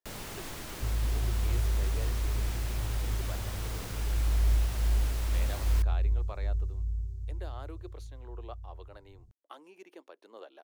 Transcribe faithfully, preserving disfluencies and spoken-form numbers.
കാര്യങ്ങൾ പറയാത്തതും എന്റെ ആരോഗ്യ പ്രശ്നങ്ങളോടുള്ള അവഗണനയും അംഗീകരിക്കാൻ പറ്റുന്നതല്ല.